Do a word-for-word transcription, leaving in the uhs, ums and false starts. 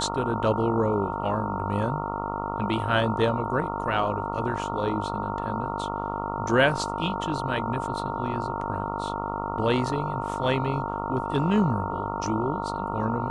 stood a double row of armed men, and behind them a great crowd of other slaves in attendance, dressed each as magnificently as a prince, blazing and flaming with innumerable jewels and ornaments